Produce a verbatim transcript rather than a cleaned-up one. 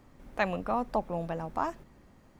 แต่มึงก็ตกลงไปแล้วปะ